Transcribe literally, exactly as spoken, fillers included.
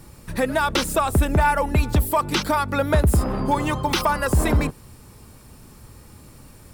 And I've been saucing, I don't need your fucking compliments. Who you can find to see me